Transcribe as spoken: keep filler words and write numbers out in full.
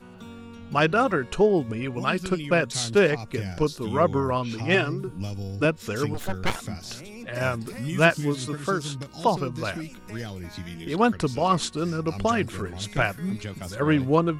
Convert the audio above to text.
My daughter told me when I took that stick and put the rubber on the end that there was a patent, and that was the first thought of that. He went to Boston and applied for his patent. Every one of